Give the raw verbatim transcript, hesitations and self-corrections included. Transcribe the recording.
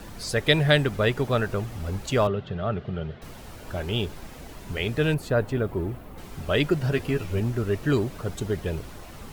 Second hand bike కొనటం మంచి ఆలోచన అనుకున్నాను, కానీ మెయింటెనెన్స్ ఛార్జీలకు బైక్ ధరకి రెండు రెట్లు ఖర్చు పెట్టాను.